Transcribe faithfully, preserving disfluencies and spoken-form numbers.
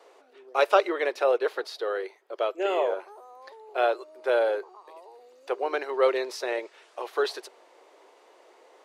I thought you were going to tell a different story about no. the uh, uh, the the woman who wrote in saying, "Oh, first it's